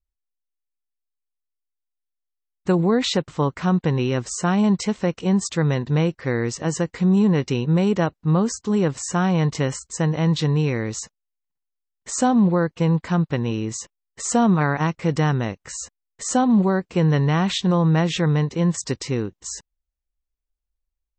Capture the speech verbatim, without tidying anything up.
The Worshipful Company of Scientific Instrument Makers is a community made up mostly of scientists and engineers. Some work in companies. Some are academics. Some work in the National Measurement Institutes.